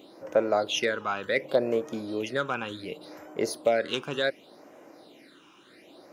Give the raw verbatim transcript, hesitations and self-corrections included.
सत्तर lakh share buyback करने की योजना बनाई है। इस पर एक हज़ार